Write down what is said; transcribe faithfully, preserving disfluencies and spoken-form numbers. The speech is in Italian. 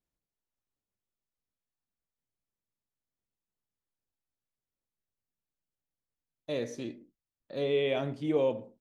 Eh sì, e anch'io.